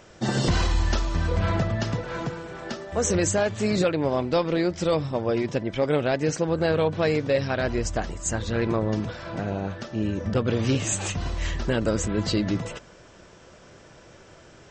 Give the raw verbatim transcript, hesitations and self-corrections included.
osam je sati, želimo vam dobro jutro. Ovo je jutarnji program Radio Slobodna Europa i B H Radio stanica. Želimo vam uh, i dobre vijesti. Nadam se da će i biti.